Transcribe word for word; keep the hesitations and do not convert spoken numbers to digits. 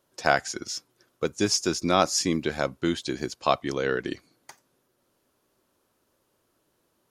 taxes, but this does not seem to have boosted his popularity.